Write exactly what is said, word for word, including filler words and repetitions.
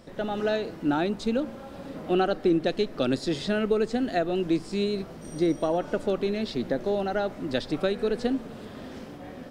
একটা মামলায় নাইন ছিল, ওনারা তিনটাকেই কনস্টিটিউশনাল বলেছেন এবং ডিসির যে পাওয়ারটা ফোরটিনে সেইটাকেও ওনারা জাস্টিফাই করেছেন।